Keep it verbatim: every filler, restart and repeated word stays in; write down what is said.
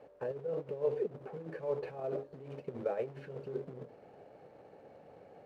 Alberndorf im Pulkautal liegt im Weinviertel im